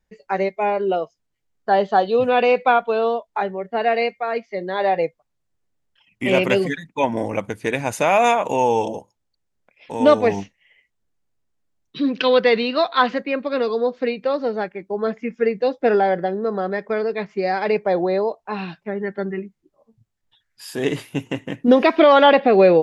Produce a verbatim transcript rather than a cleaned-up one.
arepa love. O sea, desayuno arepa, puedo almorzar arepa y cenar arepa. ¿Y la Eh, me gusta. prefieres cómo? ¿La prefieres asada o, No, o... pues, como te digo, hace tiempo que no como fritos, o sea, que como así fritos, pero la verdad mi mamá me acuerdo que hacía arepa de huevo. Ah, qué vaina tan deliciosa. Sí. ¿Nunca has probado la arepa de huevo?